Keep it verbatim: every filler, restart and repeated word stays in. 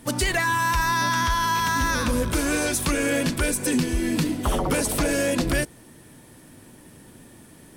What did I? My best friend, bestie, best friend, best